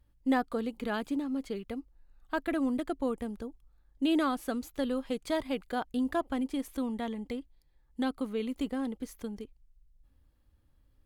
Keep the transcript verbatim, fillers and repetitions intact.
నా కొలీగ్ రాజీనామా చేయటం, అక్కడ ఉండకపోవటంతో నేను ఆ సంస్థలో హెచ్ఆర్ హెడ్గా ఇంకా పని చేస్తూ ఉండాలంటే నాకు వెలితిగా అనిపిస్తుంది.